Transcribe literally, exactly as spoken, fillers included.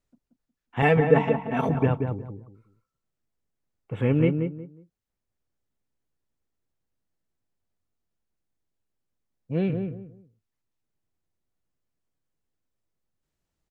هيعمل بيها حاجه، هياخد بيها بطوله. انت فاهمني؟ امم